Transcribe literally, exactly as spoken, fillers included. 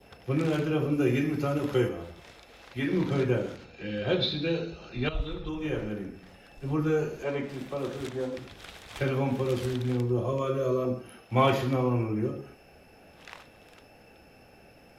Bunun etrafında yirmi tane köy var. yirmi köyde e, hepsi de yazları dolu yerlerin. E, burada elektrik parası ödeyen, telefon parası ödeyen, havale alan, maaşını alan oluyor.